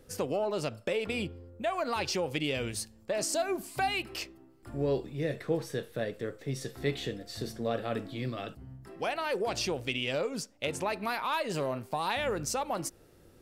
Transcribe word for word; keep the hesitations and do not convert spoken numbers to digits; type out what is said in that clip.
the wall as a baby. No one likes your videos. They're so fake. Well, yeah, of course they're fake. They're a piece of fiction. It's just lighthearted humor. When I watch your videos, it's like my eyes are on fire and someone's...